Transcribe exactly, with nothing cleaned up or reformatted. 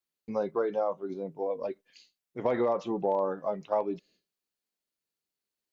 Like right now, for example, like if I go out to a bar, I'm probably